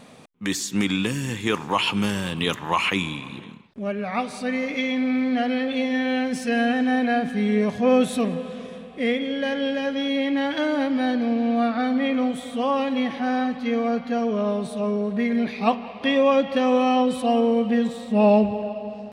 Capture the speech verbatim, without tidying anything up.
بسم الله الرحمن الرحيم والعصر إن الإنسان لفي خسر إلا الذين آمنوا وعملوا الصالحات وتواصوا بالحق وتواصوا بالصبر